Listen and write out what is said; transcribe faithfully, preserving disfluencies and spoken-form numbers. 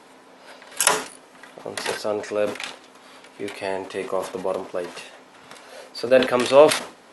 Once it's unclipped, you can take off the bottom plate. So that comes off.